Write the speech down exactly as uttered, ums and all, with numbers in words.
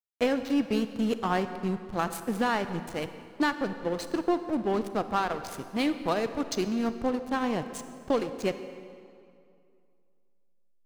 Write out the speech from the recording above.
L G B T I Q plus zajednice, nakon dvostrukog ubojstva para u Sidneju koje je počinio policajac. Policija